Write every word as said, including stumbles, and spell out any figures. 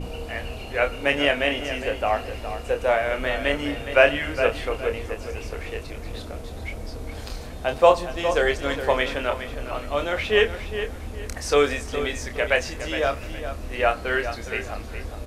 And you have many amenities that are that are many values of short weddings that is associated with this consumption. So, unfortunately, there is no information of, on ownership, so this limits the capacity of the authors to say something.